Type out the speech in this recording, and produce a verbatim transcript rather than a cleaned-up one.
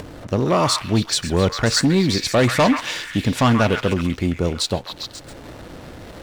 the last week's WordPress news. It's very fun. You can find that at w p builds dot